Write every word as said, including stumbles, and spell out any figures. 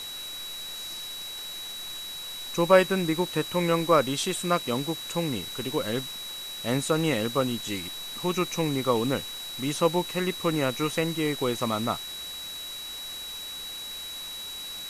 조 바이든 미국 대통령과 리시 수낙 영국 총리 그리고 엘, 앤서니 앨버니지 호주 총리가 오늘 미 서부 캘리포니아주 샌디에이고에서 만나